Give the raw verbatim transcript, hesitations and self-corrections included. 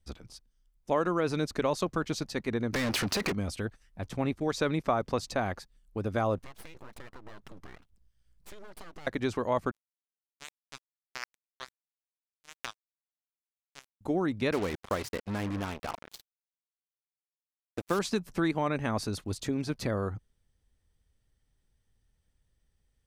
residents. Florida residents could also purchase a ticket in advance from Ticketmaster at twenty-four dollars and seventy-five cents plus tax with a valid fee or coupon. Two hotel packages were offered. Gory Getaway priced at ninety-nine dollars. The first of the three haunted houses was Tombs of Terror,